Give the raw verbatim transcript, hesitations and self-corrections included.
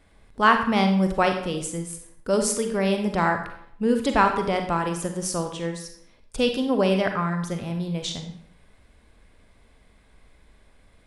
Black men with white faces, ghostly gray in the dark, moved about the dead bodies of the soldiers, taking away their arms and ammunition.